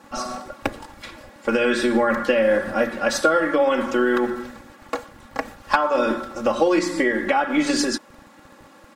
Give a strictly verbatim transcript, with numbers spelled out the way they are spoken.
For those who weren't there, I, I started going through how the the Holy Spirit, God uses His